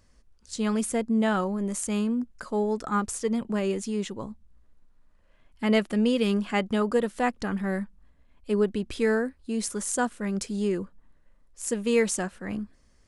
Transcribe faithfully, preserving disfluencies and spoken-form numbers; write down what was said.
She only said no in the same cold, obstinate way as usual. And if the meeting had no good effect on her, it would be pure, useless suffering to you, severe suffering.